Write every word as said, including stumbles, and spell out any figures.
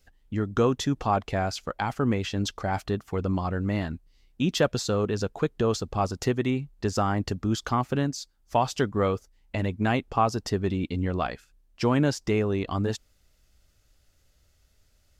your go-to podcast for affirmations crafted for the modern man. Each episode is a quick dose of positivity designed to boost confidence, foster growth, and ignite positivity in your life. Join us daily on this